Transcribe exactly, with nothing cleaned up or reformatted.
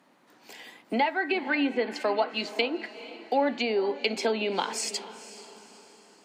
Never give reasons for what you think or do until you must.